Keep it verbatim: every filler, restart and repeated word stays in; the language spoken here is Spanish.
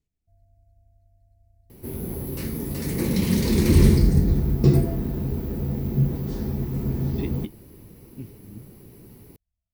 Sí, y-